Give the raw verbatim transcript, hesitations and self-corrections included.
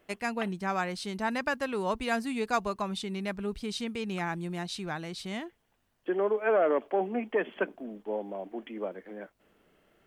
ကန့်ကွက်နေကြပါတယ်ရှင်ဒါနဲ့ပတ်သက်လို့ရောပြည်ထောင်စုရွေးကောက်ပွဲကော်မရှင်အနေနဲ့ဘယ်လိုဖြေရှင်းပေးနေရတာမျိုးများရှိပါလဲရှင်ကျွန်တော်တို့အဲ့ဒါတော့ပုံနှိပ်တဲ့စက်ကူပေါ်မှာမူတည်ပါတယ်ခင်ဗျ